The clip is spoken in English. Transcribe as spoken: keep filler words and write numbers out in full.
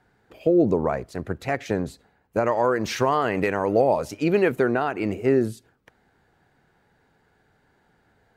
uphold the rights and protections that are enshrined in our laws, even if they're not in his